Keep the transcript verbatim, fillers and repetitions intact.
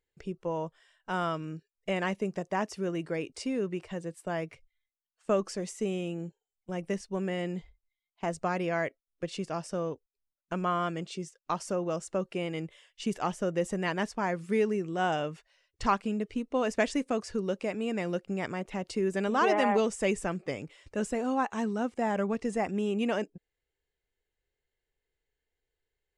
people. Um, and I think that that's really great too, because it's like folks are seeing like this woman has body art, but she's also a mom and she's also well-spoken and she's also this and that. And that's why I really love talking to people, especially folks who look at me and they're looking at my tattoos. And a lot yeah. of them will say something. They'll say, oh, I, I love that. Or what does that mean? You know, and